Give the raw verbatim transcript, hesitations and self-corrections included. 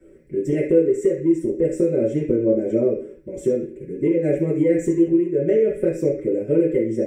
Le directeur des services aux personnes âgées Benoît Major mentionne que le déménagement d'hier s'est déroulé de meilleure façon que la relocalisation.